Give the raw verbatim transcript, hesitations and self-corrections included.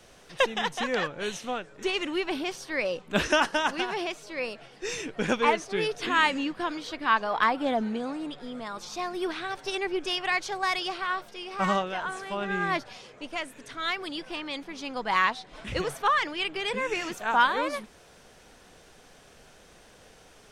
She did too. It was fun. David, we have a history. we have a history. We have a Every history. time you come to Chicago, I get a million emails. Shelly, you have to interview David Archuleta. You have to. You have oh, to. That's oh, my funny. gosh. Because the time when you came in for Jingle Bash, it was fun. We had a good interview. It was yeah, fun. It was